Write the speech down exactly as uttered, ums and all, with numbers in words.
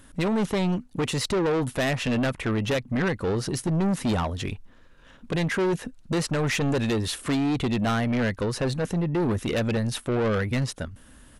The only thing which is still old-fashioned enough to reject miracles is the new theology. But in truth, this notion that it is free to deny miracles has nothing to do with the evidence for or against them.